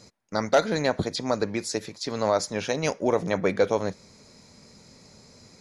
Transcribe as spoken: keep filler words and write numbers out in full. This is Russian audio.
Нам также необходимо добиться эффективного снижения уровня боеготовности